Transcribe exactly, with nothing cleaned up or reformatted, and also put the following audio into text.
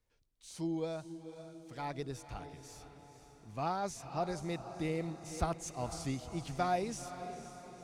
Zur Frage des Tages. Was hat es mit dem Satz auf sich? Ich weiß,